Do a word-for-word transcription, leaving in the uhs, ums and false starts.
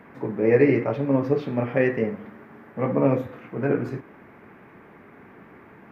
كوباية، يا ريت عشان ما نوصلش لمرحلة تاني. ربنا يستر وده ست.